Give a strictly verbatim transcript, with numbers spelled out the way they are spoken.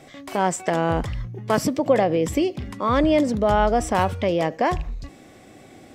కాస్త పసుపు కూడా వేసి ఆనియన్స్ బాగా సాఫ్ట్ అయ్యాక